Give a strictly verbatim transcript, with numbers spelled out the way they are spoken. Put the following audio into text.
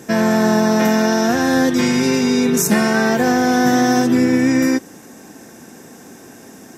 하나님 사랑